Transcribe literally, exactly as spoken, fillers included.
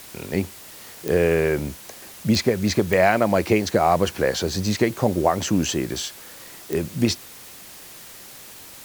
ikke? Øh, vi, skal, vi skal værne amerikanske arbejdspladser, så de skal ikke konkurrenceudsættes. Øh, hvis